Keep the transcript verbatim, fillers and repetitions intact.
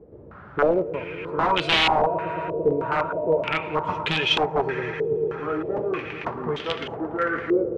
Wonderful. That was all. How, how, what kind of shape was it in? Well, you know, we thought it was very good.